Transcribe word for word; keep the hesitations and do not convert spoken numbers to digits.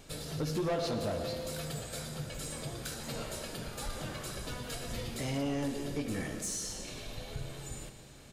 Let's do lunch sometimes. And ignorance.